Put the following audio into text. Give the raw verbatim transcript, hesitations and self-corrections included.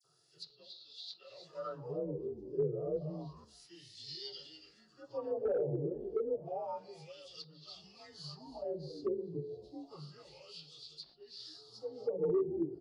Ferreira,